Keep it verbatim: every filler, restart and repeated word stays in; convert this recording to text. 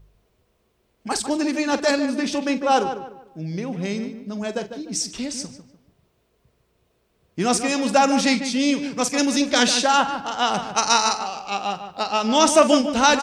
Mas quando ele veio na terra, ele nos deixou bem claro: o meu reino não é daqui, esqueçam. E nós queremos dar um jeitinho, nós queremos encaixar a, a, a, a, a, a nossa vontade